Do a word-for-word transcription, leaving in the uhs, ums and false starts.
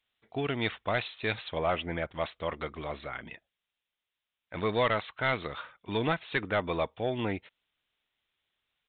курами в пасти с влажными от восторга глазами. В его рассказах луна всегда была полной,